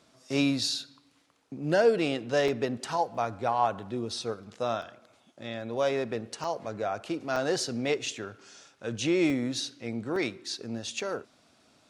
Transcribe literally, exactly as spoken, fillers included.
he's noting they've been taught by God to do a certain thing. And the way they've been taught by God, keep in mind this is a mixture of Jews and Greeks in this church.